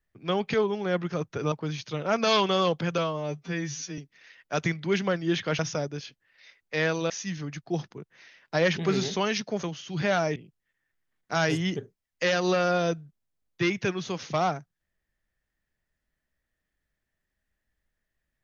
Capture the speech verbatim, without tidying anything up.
Não que eu não lembro que ela tem uma coisa estranha. Ah, não, não, não, perdão. Ela tem, sim. Ela tem duas manias que eu acho engraçadas. Ela é cível de corpo. Aí as Uhum. posições de confusão são surreais. Aí ela deita no sofá.